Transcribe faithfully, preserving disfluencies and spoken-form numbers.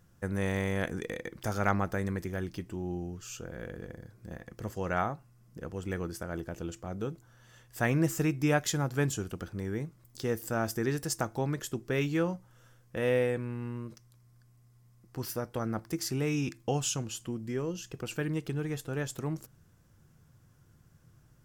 Ε, τα γράμματα είναι με τη γαλλική τους ε, ε, προφορά, όπως λέγονται στα γαλλικά τέλος πάντων. Θα είναι θρι ντι Action Adventure το παιχνίδι και θα στηρίζεται στα comics του Peyo, ε, που θα το αναπτύξει, λέει, Awesome Studios, και προσφέρει μια καινούργια ιστορία Strumpf